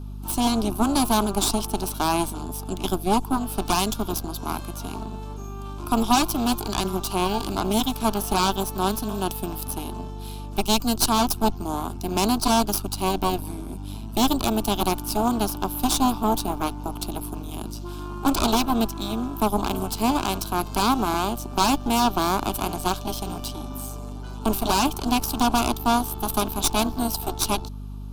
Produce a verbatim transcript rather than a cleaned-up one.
erzählen die wundersame Geschichte des Reisens und ihre Wirkung für dein Tourismusmarketing. Komm heute mit in ein Hotel im Amerika des Jahres neunzehnhundertfünfzehn. Begegne Charles Whitmore, dem Manager des Hotel Bellevue, während er mit der Redaktion des Official Hotel Redbook telefoniert, und erlebe mit ihm, warum ein Hoteleintrag damals weit mehr war als eine sachliche Notiz. Und vielleicht entdeckst du dabei etwas, das dein Verständnis für Chat